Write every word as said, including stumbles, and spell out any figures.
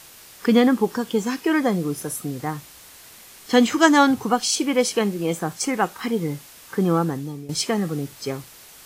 그녀는 복학해서 학교를 다니고 있었습니다. 전 휴가 나온 구 박 십 일의 시간 중에서 칠 박 팔 일을 그녀와 만나며 시간을 보냈죠.